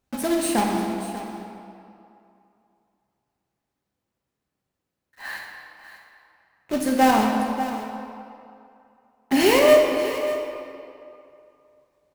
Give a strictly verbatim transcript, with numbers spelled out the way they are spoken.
这么少。不知道。哎。